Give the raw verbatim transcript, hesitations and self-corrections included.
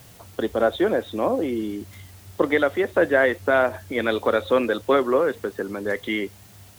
preparaciones, ¿no? Y porque la fiesta ya está en el corazón del pueblo, especialmente aquí